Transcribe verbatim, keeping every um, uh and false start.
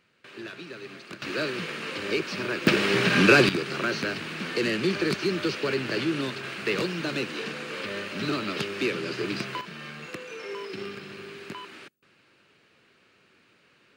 La vida de nuestra ciudad, Exa Radio. Radio Tarrasa, en el mil trescientos cuarenta y uno de onda media. No nos pierdas de vista.